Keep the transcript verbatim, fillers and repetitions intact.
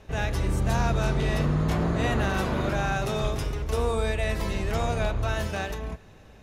Que estaba bien enamorado, tú eres mi droga para andar